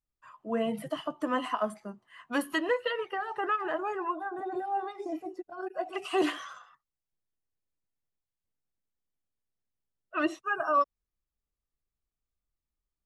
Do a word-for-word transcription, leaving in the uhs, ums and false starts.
ونسيت احط ملح اصلا. بس الناس يعني كانوا كنوع من انواع المجامله، اللي هو ماشي يا ستي خلاص اكلك حلو. مش فارقه.